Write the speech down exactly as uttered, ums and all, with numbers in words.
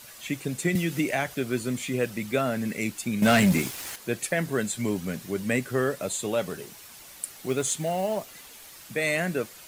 She continued the activism she had begun in eighteen ninety. The temperance movement would make her a celebrity. With a small band of